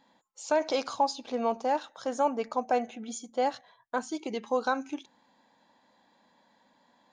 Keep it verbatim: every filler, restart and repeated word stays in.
Cinq écrans supplémentaires présentent des campagnes publicitaires ainsi que des programmes culturels.